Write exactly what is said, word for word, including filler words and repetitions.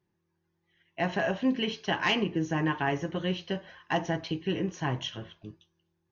Er veröffentlichte einige seiner Reiseberichte als Artikel in Zeitschriften.